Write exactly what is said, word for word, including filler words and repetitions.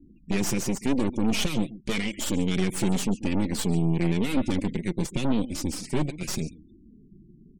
di Assassin's Creed lo conosciamo, però sono variazioni sul tema che sono rilevanti, anche perché quest'anno Assassin's Creed ha